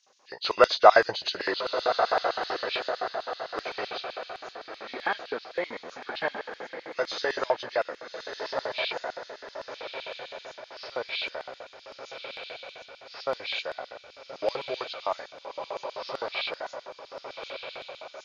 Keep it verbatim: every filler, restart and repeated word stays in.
So let's dive into today's definition, which is the act of feigning or pretending. Let's say it all together. Photoshopping. Photoshopping. Photoshopping. One more time. Photoshopping.